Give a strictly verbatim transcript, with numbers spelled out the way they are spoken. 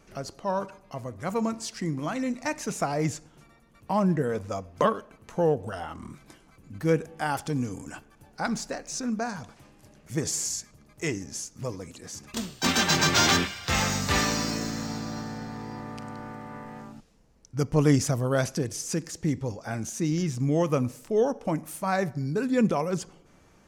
as part of a government streamlining exercise under the BERT program. Good afternoon. I'm Stetson Babb. This is the latest. The police have arrested six people and seized more than four point five million dollars